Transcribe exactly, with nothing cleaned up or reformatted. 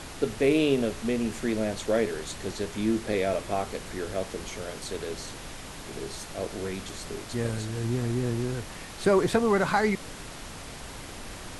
the bane of many freelance writers, because if you pay out of pocket for your health insurance, it is it is outrageously expensive. Yeah, yeah, yeah, yeah, yeah. So if someone were to hire you